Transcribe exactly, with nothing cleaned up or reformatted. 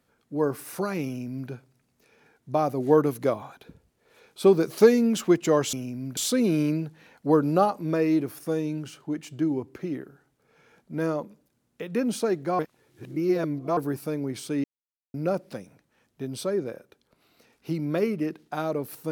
were framed by the Word of God, so that things which are seen were not made of things which do appear. Now, it didn't say God made everything we see, nothing. Didn't say that. He made it out of things